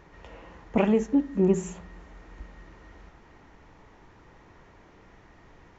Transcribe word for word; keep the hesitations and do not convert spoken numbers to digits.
пролистнуть вниз.